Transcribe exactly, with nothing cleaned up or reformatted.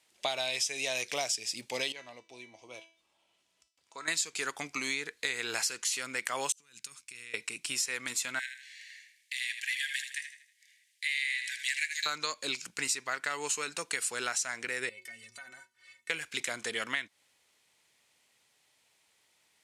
para ese día de clases y por ello no lo pudimos ver. Con eso quiero concluir eh, la sección de cabos sueltos que, que quise mencionar eh, previamente. Eh, también recordando el principal cabo suelto, que fue la sangre de Cayetana, que lo expliqué anteriormente.